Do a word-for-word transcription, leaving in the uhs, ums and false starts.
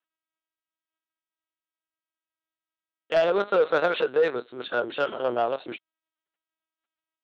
يعني بُص ما تفهمش إزاي بس مش ه مش هاخدم على نفسي مش